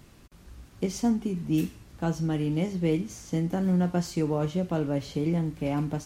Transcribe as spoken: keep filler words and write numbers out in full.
He sentit dir que els mariners vells senten una passió boja pel vaixell en què han passat.